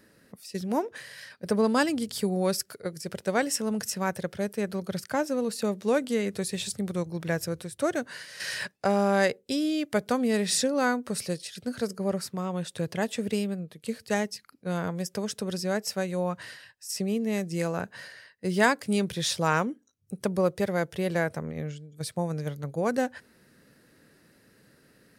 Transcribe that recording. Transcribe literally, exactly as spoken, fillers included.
В седьмом это был маленький киоск, где продавались элем-активаторы. Про это я долго рассказывала, все в блоге, и, то есть я сейчас не буду углубляться в эту историю. И потом я решила, после очередных разговоров с мамой, что я трачу время на таких дядь, вместо того, чтобы развивать свое семейное дело. Я к ним пришла. Это было первое апреля, там, восьмого, наверное, года.